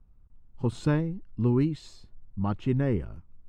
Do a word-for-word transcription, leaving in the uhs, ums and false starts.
Jose Luis Machinea,